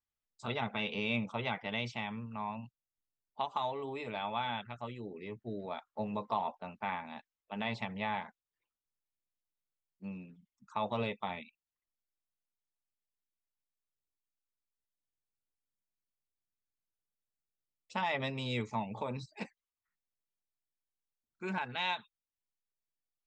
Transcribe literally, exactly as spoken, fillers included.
เขาอยากไปเองเขาอยากจะได้แชมป์น้องเพราะเขารู้อยู่แล้วว่าถ้าเขาอยู่ลิเวอร์พูลอ่ะองค์ประกอบต่างๆอ่ะมันได้แชมป์ยากอืมเขาก็เลยไปใช่มันมีอยู่สองคนคือหันหน้า